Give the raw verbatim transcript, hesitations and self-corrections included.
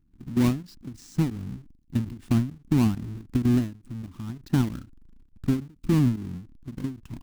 was a sullen and defiant bride that they led from the high tower toward the throne room of Otar.